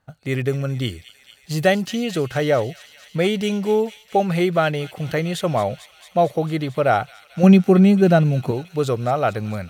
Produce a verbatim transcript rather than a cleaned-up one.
लिरदोंमोन दि जिदाइनथि जौथाइयाव मेइडिंगु पम्हेइबानि खुंथायनि समाव मावख'गिरिफोरा मणिपुरनि गोदान मुंखौ बोजबना लादोंमोन।